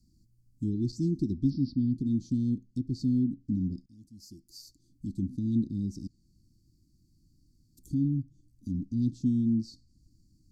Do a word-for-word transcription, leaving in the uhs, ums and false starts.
You're listening to the Business Marketing Show, episode number eighty-six. You can find us at com on iTunes,